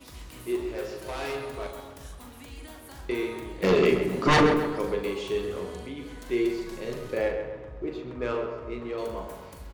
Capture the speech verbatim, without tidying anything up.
It has fine and a good combination of beef taste and fat which melts in your mouth.